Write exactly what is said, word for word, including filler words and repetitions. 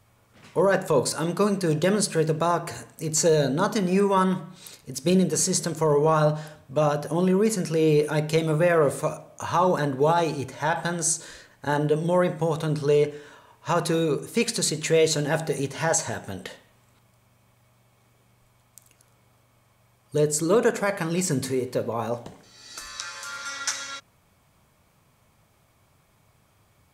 Alright folks, I'm going to demonstrate a bug. It's uh, not a new one, it's been in the system for a while, but only recently I came aware of how and why it happens, and more importantly, how to fix the situation after it has happened. Let's load a track and listen to it a while.